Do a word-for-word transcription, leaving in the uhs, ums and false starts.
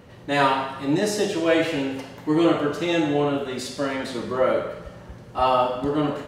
Now, in this situation, we're going to pretend one of these springs are broke. Uh, we're going to